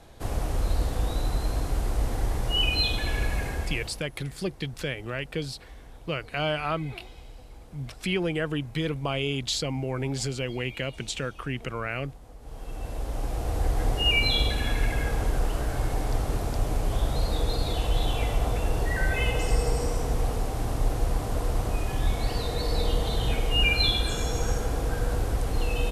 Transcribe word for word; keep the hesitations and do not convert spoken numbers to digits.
It's that conflicted thing, right? Because, look, I, I'm feeling every bit of my age some mornings as I wake up and start creeping around.